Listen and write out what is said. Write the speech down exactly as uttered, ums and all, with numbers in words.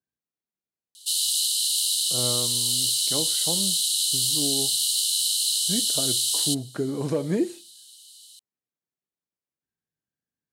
Ähm, ich glaube schon so Südhalbkugel, oder nicht?